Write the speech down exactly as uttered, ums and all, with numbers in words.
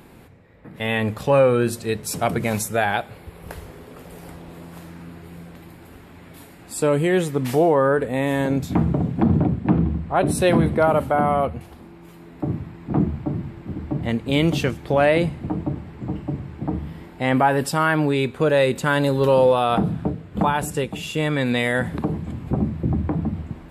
and closed, it's up against that. So here's the board, and I'd say we've got about an inch of play. And by the time we put a tiny little uh, plastic shim in there,